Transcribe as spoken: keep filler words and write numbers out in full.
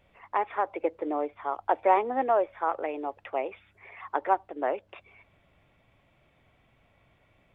I've had to get the noise hot. I've rang the noise hotline up twice. I got them out.